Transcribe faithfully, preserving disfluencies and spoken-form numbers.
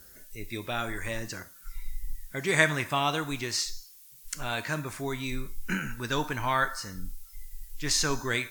If you'll bow your heads. Our, our dear Heavenly Father, we just uh, come before you with open hearts and just so grateful